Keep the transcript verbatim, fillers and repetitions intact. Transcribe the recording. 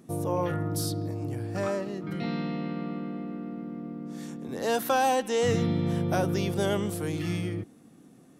thoughts in your head. And if I did, I'd leave them for you.